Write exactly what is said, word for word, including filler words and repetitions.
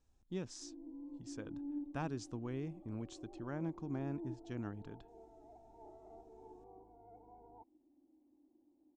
"Yes," he said, "that is the way in which the tyrannical man is generated."